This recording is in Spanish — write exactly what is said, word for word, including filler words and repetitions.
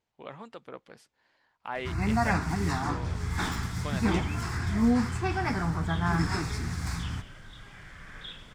jugar juntos, pero pues ahí 옛날에 아니야. con el tiempo. 요 최근에 그런 거잖아.